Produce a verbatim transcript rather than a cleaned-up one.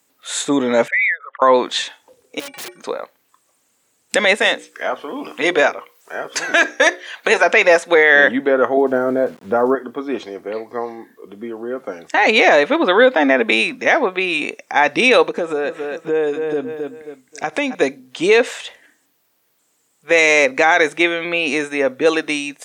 student affairs approach in twelve. That makes sense? Absolutely. He better. Absolutely. Because I think that's where... Yeah, you better hold down that director position if it ever come to be a real thing. Hey, yeah. If it was a real thing, that'd be that would be ideal because of the, the, the, the... I think the gift that God has given me is the ability